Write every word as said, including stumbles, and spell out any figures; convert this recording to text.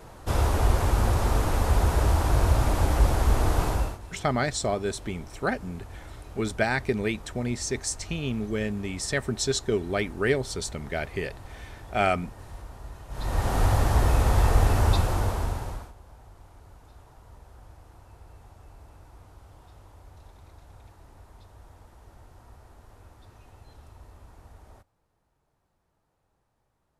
First time I saw this being threatened was back in late twenty sixteen when the San Francisco light rail system got hit. Um,